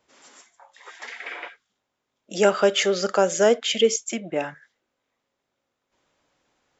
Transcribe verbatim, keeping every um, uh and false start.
я хочу заказать через тебя